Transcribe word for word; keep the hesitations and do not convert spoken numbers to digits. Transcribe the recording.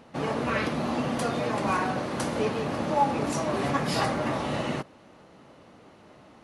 原来一个没有玩，弟弟多没错。